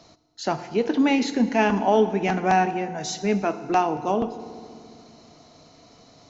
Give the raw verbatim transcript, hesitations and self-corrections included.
Sa'n fjirtich minsken kamen allegear januari nei swimbad Blauwe Golf.